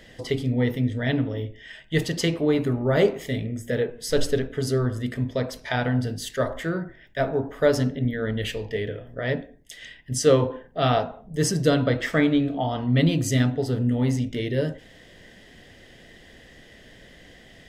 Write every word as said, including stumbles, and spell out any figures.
taking away things randomly. You have to take away the right things that it, such that it preserves the complex patterns and structure that were present in your initial data, right? And so uh, this is done by training on many examples of noisy data.